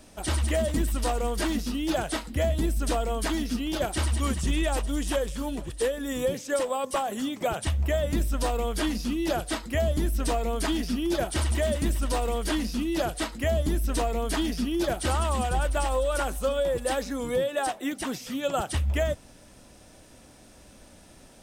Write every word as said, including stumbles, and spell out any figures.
Que isso, varão, vigia. Que isso, varão, vigia. No dia do jejum ele encheu a barriga. Que isso, varão, vigia. Que isso, varão, vigia. Que isso, varão, vigia. Que isso, varão, vigia. Na hora da oração ele ajoelha e cochila. Que